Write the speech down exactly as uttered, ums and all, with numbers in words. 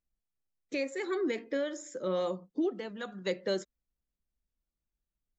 कैसे हम vectors who developed vectors